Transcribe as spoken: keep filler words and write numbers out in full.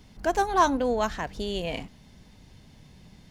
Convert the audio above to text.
ก็ต้องลองดูอะค่ะพี่